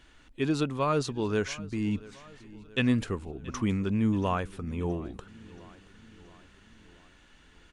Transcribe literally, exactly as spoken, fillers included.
It is advisable there should be an interval between the new life and the old.